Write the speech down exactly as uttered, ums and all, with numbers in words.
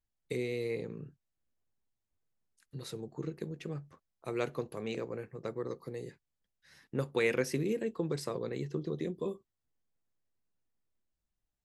Eh, no se me ocurre que mucho más, po. Hablar con tu amiga, ponernos de acuerdo con ella. ¿Nos puede recibir? ¿Has conversado con ella este último tiempo?